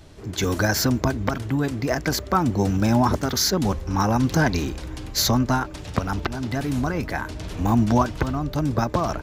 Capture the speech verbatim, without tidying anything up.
juga sempat berduet di atas panggung mewah tersebut malam tadi. Sontak penampilan dari mereka membuat penonton baper